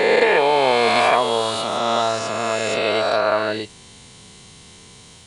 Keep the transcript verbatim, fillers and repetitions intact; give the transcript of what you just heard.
però diciamo si fuma, si fuma una serie di parole.